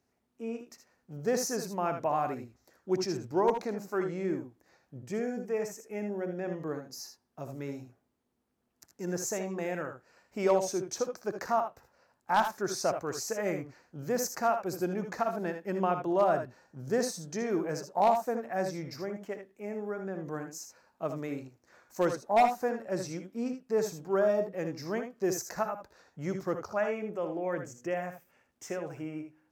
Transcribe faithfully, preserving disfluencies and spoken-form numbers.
Eat, this is my body, which is broken for you. Do this in remembrance of me. In the same manner, he also took the cup after supper, saying, this cup is the new covenant in my blood. This do as often as you drink it in remembrance of me. For as often as you eat this bread and drink this cup, you proclaim the Lord's death till he